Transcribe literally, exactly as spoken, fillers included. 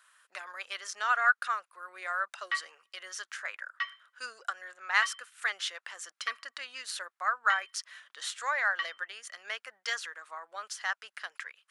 Montgomery, it is not our conqueror we are opposing. It is a traitor, who, under the mask of friendship, has attempted to usurp our rights, destroy our liberties, and make a desert of our once happy country.